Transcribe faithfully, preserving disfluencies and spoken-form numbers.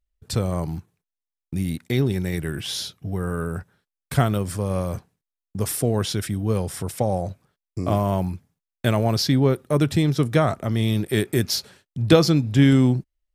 um, the Alienators were kind of uh, the force, if you will, for fall. Mm-hmm. Um, and I want to see what other teams have got. I mean, it it's doesn't do